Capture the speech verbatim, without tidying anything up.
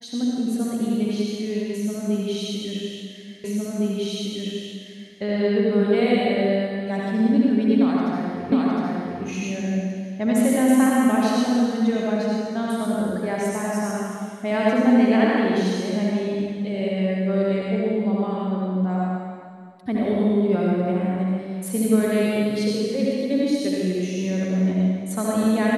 Yaşamak insanı iyileştiriyor, insanı değiştirir, insanı değiştirir. Eee, ve böyle, eee, ya, kendine güvenini artar diye artar diye düşünüyorum. Ya, mesela sen başlamadan önce ve başladıktan sonra da kıyaslarsan hayatında neler değişti? Hani, eee, böyle olumlama anlamında, hani, olumlu yönde yani. Seni böyle bir şekilde etkilemiştir diye düşünüyorum. Hani, sana iyi gelmiş